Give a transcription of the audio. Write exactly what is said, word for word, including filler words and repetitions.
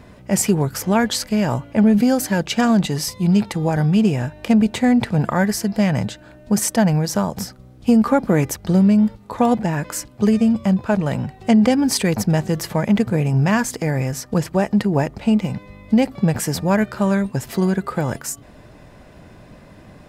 as he works large-scale and reveals how challenges unique to water media can be turned to an artist's advantage with stunning results. He incorporates blooming, crawlbacks, bleeding, and puddling, and demonstrates methods for integrating massed areas with wet-into-wet painting. Nick mixes watercolor with fluid acrylics,